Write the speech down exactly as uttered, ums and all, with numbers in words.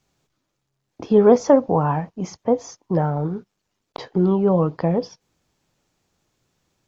The reservoir is best known to New Yorkers.